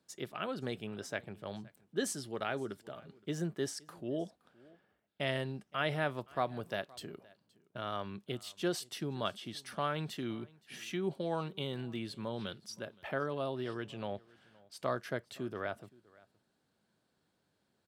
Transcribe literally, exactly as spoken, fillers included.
if I was making the second film, this is what I would have done. Isn't this cool? And I have a problem with that too. Um, it's just too much. He's trying to shoehorn in these moments that parallel the original Star Trek two, The Wrath of